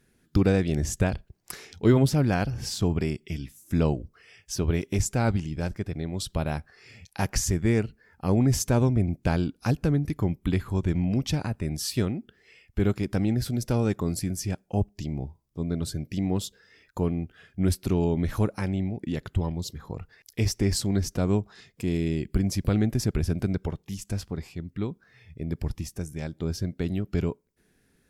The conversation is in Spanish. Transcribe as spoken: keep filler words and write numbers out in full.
cultura de bienestar. Hoy vamos a hablar sobre el flow, sobre esta habilidad que tenemos para acceder a un estado mental altamente complejo de mucha atención, pero que también es un estado de conciencia óptimo, donde nos sentimos con nuestro mejor ánimo y actuamos mejor. Este es un estado que principalmente se presenta en deportistas, por ejemplo, en deportistas de alto desempeño, pero